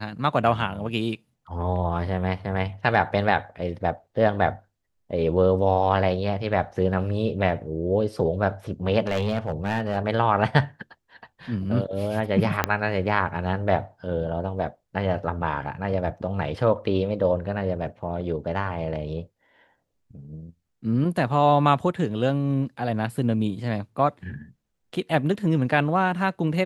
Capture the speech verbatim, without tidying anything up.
มากกว่าดาวหางเมื่อกี้อีกอ๋อใช่ไหมใช่ไหมถ้าแบบเป็นแบบไอ้แบบเรื่องแบบไอ้เวอร์วอลอะไรเงี้ยที่แบบซื้อน้ำนี้แบบโอ้ยสูงแบบสิบเมตรอะไรเงี้ยผมน่าจะไม่รอดแล้ว อื เออมน่าจะยากนะน่าจะยากอันนั้นแบบเออเราต้องแบบน่าจะลำบากอะน่าจะแบบตรงไหนโชคดีไม่โดนก็น่าจะแบบพออยู่ไปได้อะไรอย่างนี้อืมอืมแต่พอมาพูดถึงเรื่องอะไรนะสึนามิใช่ไหมก็คิดแอบนึกถึงอยู่เหมือนกันว่าถ้ากรุงเทพ